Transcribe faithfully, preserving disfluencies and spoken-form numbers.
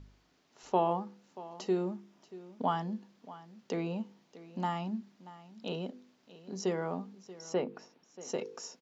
four, two, one, three, nine, eight, zero, six, six.